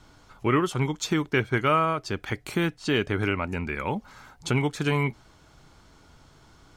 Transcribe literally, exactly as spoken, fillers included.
올해로 전국체육대회가 제백 회째 대회를 맞는데요. 전국체전